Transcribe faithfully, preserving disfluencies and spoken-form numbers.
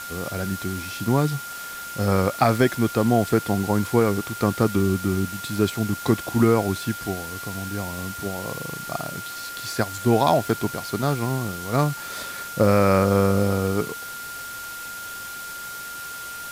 euh, à la mythologie chinoise, euh, avec notamment en fait encore une fois tout un tas de, de, d'utilisation de codes couleurs aussi pour euh, comment dire pour euh, bah, qui, qui servent d'aura en fait au personnage, hein, euh, voilà. Euh,